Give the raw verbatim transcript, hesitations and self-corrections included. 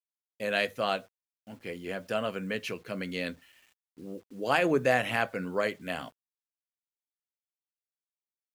And I thought, okay, you have Donovan Mitchell coming in. Why would that happen right now?